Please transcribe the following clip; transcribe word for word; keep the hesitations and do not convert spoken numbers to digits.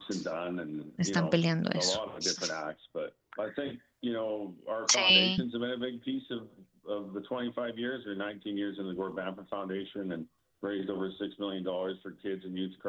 están peleando eso. Sí. Of the twenty-five years or nineteen years in the Gordon Banford Foundation and raised over six million dollars for kids and youth.